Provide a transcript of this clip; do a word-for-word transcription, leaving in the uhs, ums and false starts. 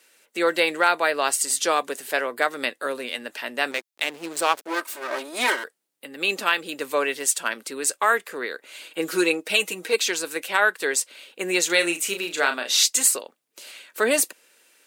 The ordained rabbi lost his job with the federal government early in the pandemic, and he was off work for a year. In the meantime, he devoted his time to his art career, including painting pictures of the characters in the Israeli T V drama Shtisel. For his